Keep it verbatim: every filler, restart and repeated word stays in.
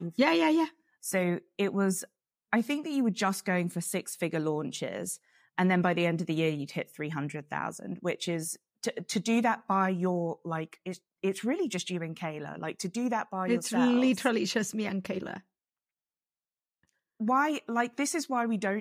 Yeah, yeah, yeah. So it was, I think that you were just going for six figure launches. And then by the end of the year, you'd hit three hundred thousand, which is to, to do that by your, like, it's, it's really just you and Kayla. Like to do that by yourself. It's literally just me and Kayla. Why, like, this is why we don't